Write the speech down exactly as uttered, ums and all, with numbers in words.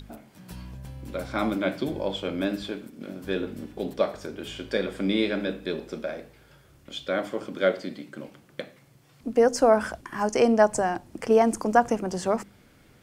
Daar gaan we naartoe als we mensen willen contacten. Dus telefoneren met beeld erbij. Dus daarvoor gebruikt u die knop. Ja. Beeldzorg houdt in dat de cliënt contact heeft met de zorg.